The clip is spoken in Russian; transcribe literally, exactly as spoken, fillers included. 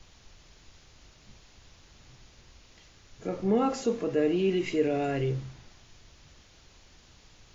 Как Максу подарили Феррари.